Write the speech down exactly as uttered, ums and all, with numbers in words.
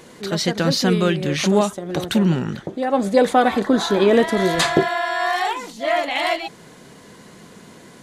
C'est un symbole de joie pour tout le monde.